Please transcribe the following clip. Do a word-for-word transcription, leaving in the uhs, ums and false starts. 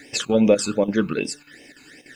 one versus one dribblers.